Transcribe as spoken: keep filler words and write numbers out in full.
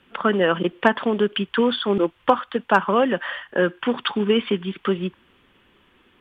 preneurs. Les patrons d'hôpitaux sont nos porte-parole euh, pour trouver ces dispositifs.